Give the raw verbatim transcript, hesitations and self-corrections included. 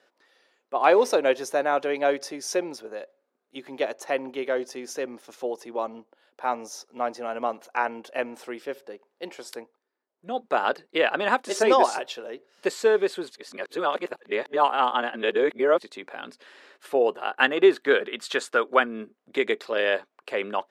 But I also noticed they're now doing O two SIMs with it. You can get a ten gig O two SIM for forty-one pounds ninety-nine a month and M three fifty. Interesting. Not bad. Yeah, I mean, I have to it's say... It's not, this, actually. The service was... Yeah, and you're up to two pounds for that. And it is good. It's just that when GigaClear came knocking